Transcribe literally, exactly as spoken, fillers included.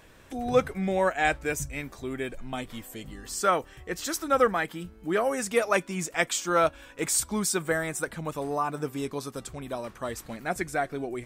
Look more at this included Mikey figure. So it's just another Mikey. We always get like these extra exclusive variants that come with a lot of the vehicles at the twenty dollar price point, and that's exactly what we